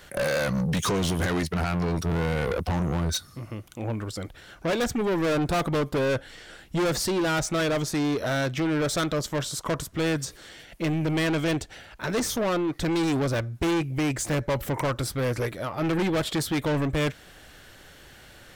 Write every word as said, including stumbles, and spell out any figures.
um, because of how he's been handled uh, opponent-wise. Mm-hmm, one hundred percent. Right, let's move over and talk about the U F C last night. Obviously, uh, Junior Dos Santos versus Curtis Blaydes in the main event. And this one, to me, was a big, big step up for Curtis Blaydes. Like, uh, on the rewatch this week over in Page,